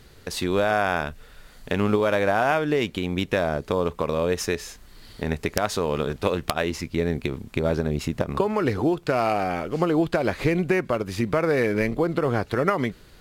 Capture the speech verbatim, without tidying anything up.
La ciudad en un lugar agradable y que invita a todos los cordobeses, en este caso, o lo de todo el país, si quieren, que, que vayan a visitarnos. ¿Cómo les gusta, cómo les gusta a la gente participar de, de encuentros gastronómicos?